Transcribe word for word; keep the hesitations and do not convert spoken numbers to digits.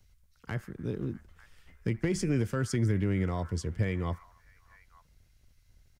I like basically the first things they're doing in office are paying off